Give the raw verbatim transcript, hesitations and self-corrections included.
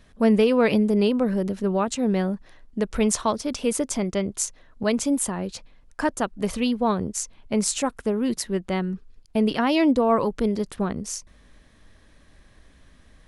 When they were in the neighborhood of the watermill, the prince halted his attendants, went inside, cut up the three wands, and struck the roots with them, and the iron door opened at once.